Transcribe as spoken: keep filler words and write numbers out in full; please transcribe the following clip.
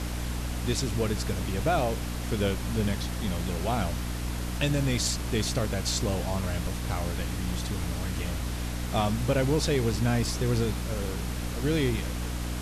this is what it's going to be about for the, the next, you know, little while. And then they they start that slow on-ramp of power that you're used to in an Ori game. Um, but I will say it was nice. There was a, a, a really